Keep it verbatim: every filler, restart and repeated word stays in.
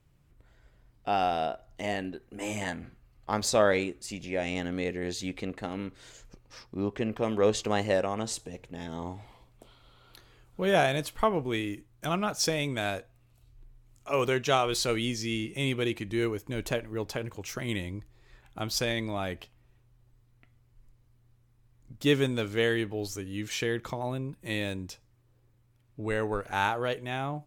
Uh, and man, I'm sorry, C G I animators, you can come, you can come roast my head on a spick now. Well, yeah, and it's probably, and I'm not saying that, oh, their job is so easy, anybody could do it with no te- real technical training. I'm saying, like, given the variables that you've shared, Colin, and where we're at right now,